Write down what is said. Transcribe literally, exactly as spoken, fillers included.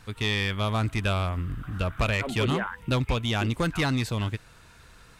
che va avanti da, da parecchio, da no? Da un po' di anni. Quanti anni sono che